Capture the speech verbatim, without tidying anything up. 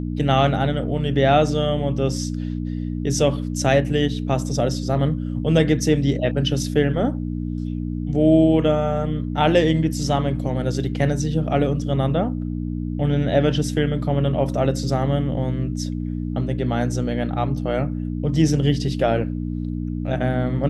genau in einem Universum und das ist auch zeitlich, passt das alles zusammen. Und dann gibt es eben die Avengers-Filme, wo dann alle irgendwie zusammenkommen. Also die kennen sich auch alle untereinander. Und in den Avengers-Filmen kommen dann oft alle zusammen und haben dann gemeinsam irgendein Abenteuer. Und die sind richtig geil. Ähm, und